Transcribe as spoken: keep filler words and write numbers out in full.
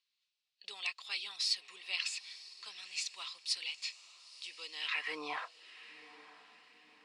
dont la croyance se bouleverse comme un espoir obsolète du bonheur à venir.